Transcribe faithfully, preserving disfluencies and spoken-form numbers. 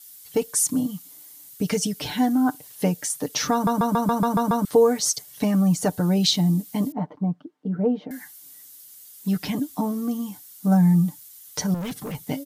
fix me, because you cannot fix the trauma, forced family separation, and ethnic erasure. You can only learn to live with it.